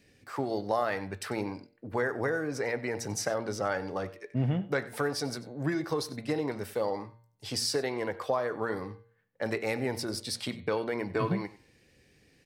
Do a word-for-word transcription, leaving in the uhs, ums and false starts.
cool line between where where is ambience and sound design. Like, mm-hmm. like for instance, really close to the beginning of the film, he's sitting in a quiet room, and the ambiences just keep building and building. Mm-hmm.